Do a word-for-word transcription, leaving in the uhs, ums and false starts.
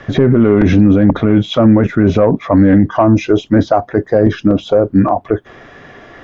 Creative illusions include some which result from the unconscious misapplication of certain obligations